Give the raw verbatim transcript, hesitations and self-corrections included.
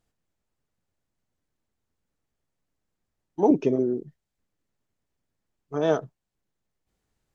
ممكن ال- هي